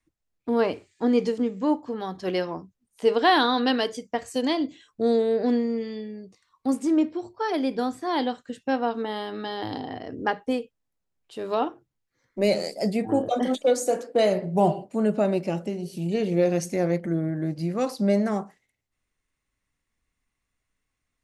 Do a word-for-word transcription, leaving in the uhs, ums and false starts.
Ouais, on est devenu beaucoup moins tolérant. C'est vrai, hein, même à titre personnel, on, on, on se dit, mais pourquoi elle est dans ça alors que je peux avoir ma, ma, ma paix, tu vois? Mais euh, du coup, quand on cherche cette paix, bon, pour ne pas m'écarter du sujet, je vais rester avec le, le divorce. Maintenant,